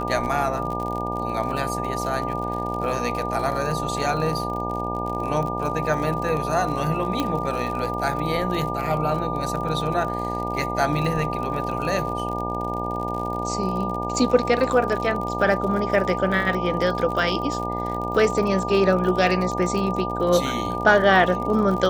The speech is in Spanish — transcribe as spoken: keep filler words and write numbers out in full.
llamada, pongámosle hace diez años, pero desde que están las redes sociales, uno prácticamente, o sea, no es lo mismo, pero lo estás viendo y estás hablando con esa persona que está a miles de kilómetros lejos. Sí, sí, porque recuerdo que antes para comunicarte con alguien de otro país, pues tenías que ir a un lugar en específico, sí, pagar un montón